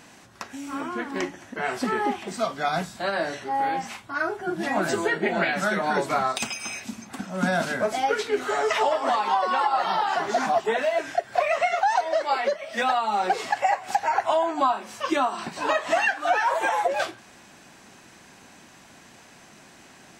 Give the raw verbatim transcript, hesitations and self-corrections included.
Ah. Picnic basket. What's up, guys? Hey, Chris. Uncle Chris. What's a picnic basket all about? What do we have here? That's a picnic basket. Oh my God! Get it? Oh my gosh! Oh my gosh!